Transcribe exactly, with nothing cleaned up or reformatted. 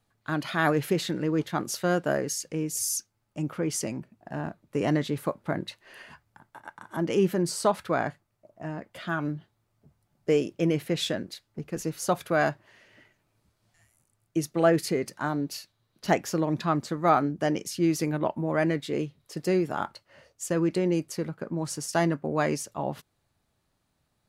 and how efficiently we transfer those is increasing uh, the energy footprint. And even software uh, can be inefficient, because if software is bloated and takes a long time to run, then it's using a lot more energy to do that. So we do need to look at more sustainable ways of